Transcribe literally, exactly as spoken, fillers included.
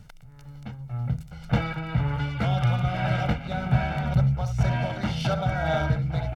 Entre mer et bien mer, de passer pour des chamards, des mecs